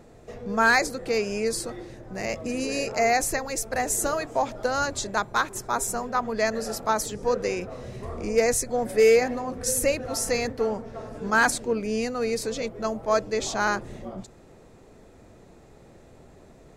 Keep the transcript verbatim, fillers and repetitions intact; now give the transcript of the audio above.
Mais do que isso, né? E essa é uma expressão importante da participação da mulher nos espaços de poder. E esse governo cem por cento masculino, isso a gente não pode deixar